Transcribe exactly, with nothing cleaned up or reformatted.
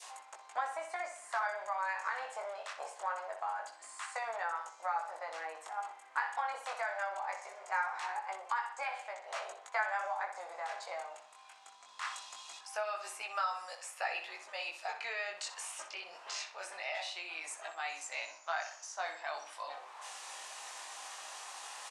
My sister is so right. I need to nip this one in the bud sooner rather than later. I honestly don't know what I'd do without her, and I definitely don't know what I'd do without Jill. So obviously Mum stayed with me for a good stint, wasn't it? She is amazing, like so helpful.